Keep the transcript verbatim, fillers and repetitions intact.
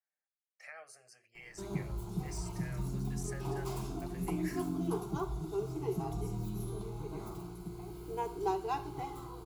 Thousands of years ago, this town was the center of a nation.